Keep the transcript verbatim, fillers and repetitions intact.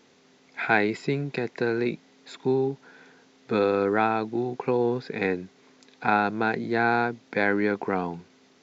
Hai Sing Catholic School Veeragoo Close and Ahmadiyya Burial Ground